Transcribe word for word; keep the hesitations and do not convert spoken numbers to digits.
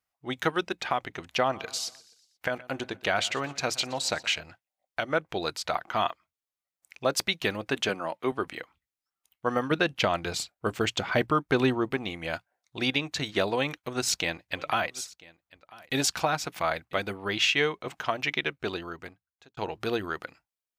we covered the topic of jaundice, found under the gastrointestinal section at med bullets dot com. Let's begin with the general overview. Remember that jaundice refers to hyperbilirubinemia leading to yellowing of the skin and eyes. It is classified by the ratio of conjugated bilirubin to total bilirubin.